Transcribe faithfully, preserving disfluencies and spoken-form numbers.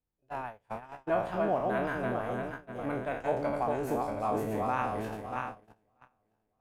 ได้ครับแล้วทั้งหมดนั้นน่ะมันกระทบกับความรู้สึกของเราอย่างไรบ้าง